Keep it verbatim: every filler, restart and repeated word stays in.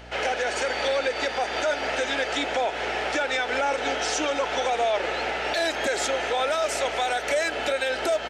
De hacer goles, que es bastante de un equipo, ya ni hablar de un solo jugador. Este es un golazo para que entre en el top